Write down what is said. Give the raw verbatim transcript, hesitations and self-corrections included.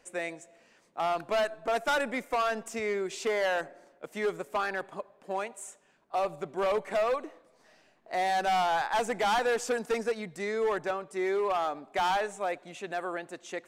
things. Um, but, but I thought it'd be fun to share a few of the finer po points of the bro code. And uh, as a guy, there are certain things that you do or don't do. Um, guys, like, you should never rent a chick